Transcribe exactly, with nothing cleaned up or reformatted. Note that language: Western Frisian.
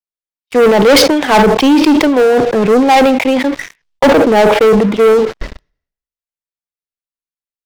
Joernalisten hawwe tiisdeitemoarn in rûnleiding krigen op it melkveebedriuw.